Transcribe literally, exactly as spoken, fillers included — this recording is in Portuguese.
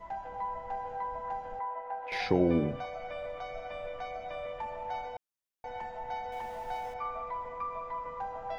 Show.